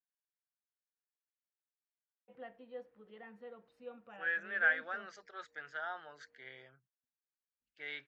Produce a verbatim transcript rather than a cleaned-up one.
platillos pudieran ser opción para Pues mira, igual nosotros pensábamos que, que